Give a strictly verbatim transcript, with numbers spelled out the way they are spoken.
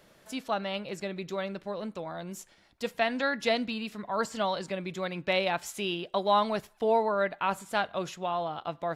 Fleming is going to be joining the Portland Thorns. Defender Jen Beattie from Arsenal is going to be joining Bay F C, along with forward Asisat Oshuala of Barcelona.